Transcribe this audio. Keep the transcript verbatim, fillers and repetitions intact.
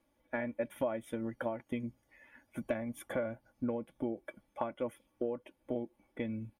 an advisor regarding the Danske Notebog, part of Ordbogen.